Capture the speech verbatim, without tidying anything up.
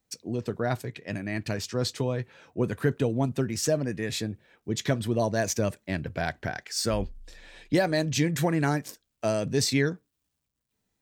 lithographic and an anti-stress toy, or the Crypto one thirty-seven edition, which comes with all that stuff and a backpack. So yeah, man, June twenty-ninth uh, this year,